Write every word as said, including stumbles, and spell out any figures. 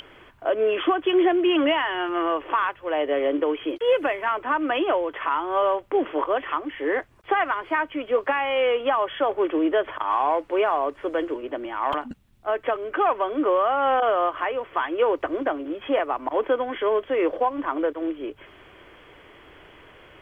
呃，你说精神病院发出来的人都信，基本上他没有常不符合常识。再往下去就该要社会主义的草，不要资本主义的苗了。呃，整个文革还有反右等等一切吧，毛泽东时候最荒唐的东西。